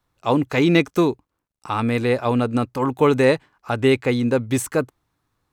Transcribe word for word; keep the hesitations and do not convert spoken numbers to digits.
ಅವ್ನ್ ಕೈ ನೆಕ್ತು, ಆಮೇಲೆ ಅವ್ನದ್ನ ತೊಳ್ಕೊಳ್ದೇ ಅದೇ ಕೈಯಿಂದ ಬಿಸ್ಕತ್